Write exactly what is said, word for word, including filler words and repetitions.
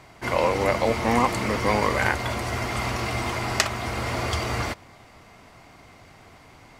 Rồi út móc được con rồi bạn.